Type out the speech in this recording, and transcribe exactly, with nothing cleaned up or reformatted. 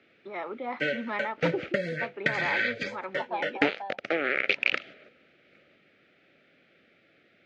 Ya udah, dimanapun kita pelihara aja sih warungnya gitu.